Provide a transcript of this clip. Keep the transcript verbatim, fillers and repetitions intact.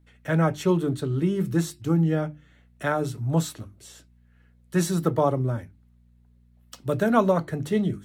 and our children to leave this dunya as Muslims. This is the bottom line. But then Allah continues.